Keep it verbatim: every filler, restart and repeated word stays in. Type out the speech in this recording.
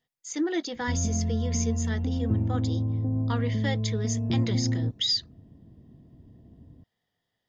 Similar devices for use inside the human body are referred to as endoscopes.